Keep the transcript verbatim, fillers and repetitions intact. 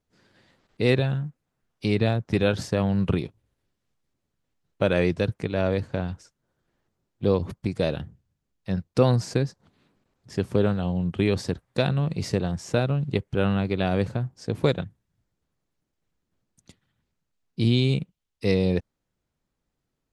Era ir a tirarse a un río para evitar que las abejas los picaran. Entonces se fueron a un río cercano y se lanzaron y esperaron a que las abejas se fueran. Y eh,